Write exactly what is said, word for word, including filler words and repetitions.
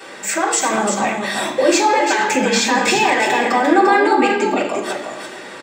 From সংগ্রহ করেন। ওই সময় প্রার্থীদের সাথে এলাকার গণ্যমান্য ব্যক্তিবর্গ